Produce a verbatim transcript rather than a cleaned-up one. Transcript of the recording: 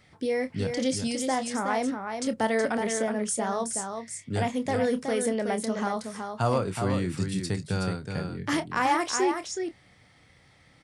beer yeah. to just yeah. use, to that, use time that time to better, to better understand, understand themselves. themselves. Yeah. And I think that yeah. really plays that really into plays mental, into health. mental health. How about for you? Did you take the cat year? I, I actually I actually